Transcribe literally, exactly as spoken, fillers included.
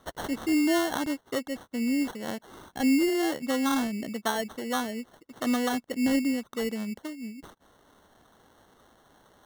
To see more other physics than usual, and nearer the line that divides your life from a life that may be of greater importance.